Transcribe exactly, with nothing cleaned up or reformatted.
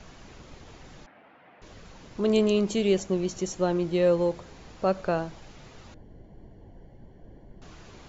Мне не интересно вести с вами диалог. Пока.